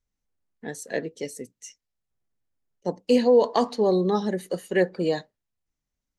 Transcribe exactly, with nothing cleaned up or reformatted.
هسألك يا ستي، طب إيه هو أطول نهر في أفريقيا؟